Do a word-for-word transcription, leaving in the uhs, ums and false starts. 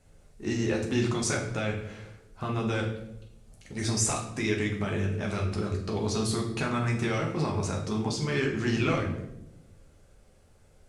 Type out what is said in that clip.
i ett bilkoncept där han hade liksom satt det i ryggmärgen eventuellt då, och sen så kan han inte göra på samma sätt, och då måste man ju relearn.